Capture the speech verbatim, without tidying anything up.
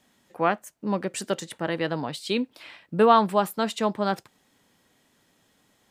Przykład, mogę przytoczyć parę wiadomości. Byłam własnością ponad